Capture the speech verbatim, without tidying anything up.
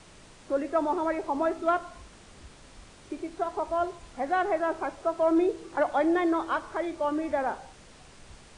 চলিত মহামাৰীৰ সময়ছোৱাত চিকিৎসকসকল, হেজাৰ হেজাৰ স্বাস্থ্যকৰ্মী আৰু অন্যান্য আগশাৰীৰ কৰ্মীৰ দ্বাৰা